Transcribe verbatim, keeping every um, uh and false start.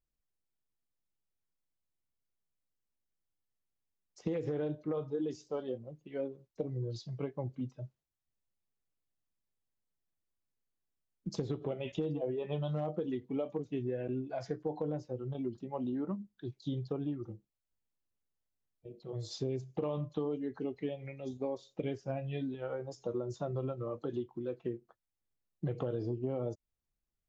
Sí, ese era el plot de la historia, ¿no? Que iba a terminar siempre con Pita. Se supone que ya viene una nueva película porque ya el- hace poco lanzaron el último libro, el quinto libro. Entonces pronto, yo creo que en unos dos, tres años ya van a estar lanzando la nueva película que me parece que va a